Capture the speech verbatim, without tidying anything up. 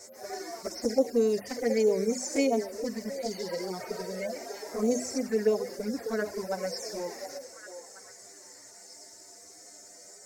Parce que que chaque année, on essaie un petit peu de faire des événements, on essaie de leur mettre la programmation